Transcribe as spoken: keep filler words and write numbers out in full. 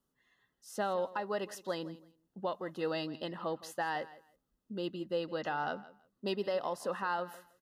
So I would explain what we're doing in hopes that maybe they would, uh, maybe they also have